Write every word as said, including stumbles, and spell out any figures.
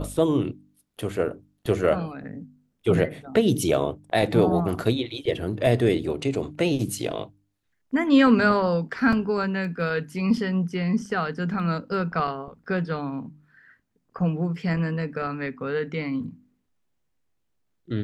氛，就是就是氛围就是美的。背景。哎，对，我们哦，可以理解成，哎，对，有这种背景。那你有没有看过那个《惊声尖笑》，就他们恶搞各种恐怖片的那个美国的电影？嗯。